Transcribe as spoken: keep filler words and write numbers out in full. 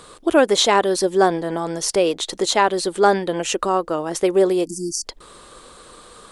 What are the shadows of London on the stage to the shadows of London or Chicago as they really exist?